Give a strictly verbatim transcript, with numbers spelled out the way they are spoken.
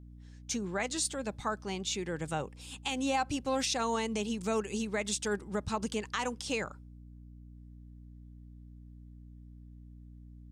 to register the Parkland shooter to vote. And yeah, people are showing that he voted, he registered Republican. I don't care.